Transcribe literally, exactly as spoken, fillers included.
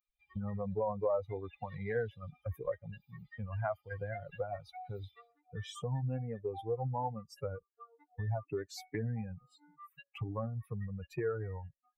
You know, I've been blowing glass over twenty years, and I'm, I feel like I'm, you know, halfway there at best, because there's so many of those little moments that we have to experience to learn from the material